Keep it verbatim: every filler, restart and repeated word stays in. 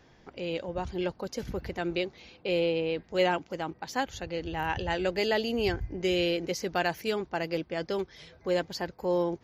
Eh, o bajen los coches, pues que también eh, puedan, puedan pasar. O sea que la, la, lo que es la línea de, de separación para que el peatón pueda pasar con